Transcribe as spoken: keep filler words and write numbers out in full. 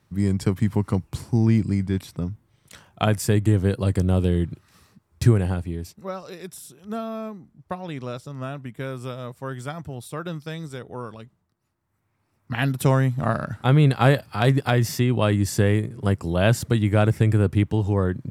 be until people completely ditch them? I'd say give it like another two and a half years. Well, it's no, probably less than that because, uh, for example, certain things that were like mandatory are. I mean, I, I, I see why you say like less, but you got to think of the people who are